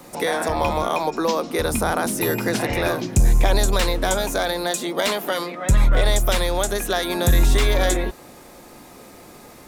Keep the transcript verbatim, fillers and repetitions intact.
Scared, told mama I'ma blow up, get aside, I see her crystal clear. Count this money, dive inside and now she running from me. It ain't funny, once they slide, you know this shit heavy.